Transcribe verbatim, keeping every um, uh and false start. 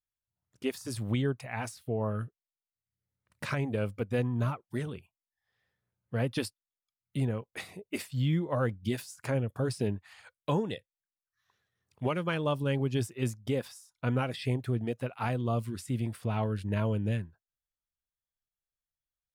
Gifts is weird to ask for, kind of, but then not really, right? Just, you know, if you are a gifts kind of person, own it. One of my love languages is gifts. I'm not ashamed to admit that I love receiving flowers now and then.